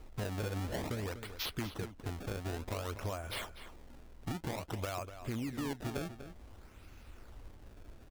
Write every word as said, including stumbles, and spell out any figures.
and then say a speak in the entire class. You talk about, can you do it today?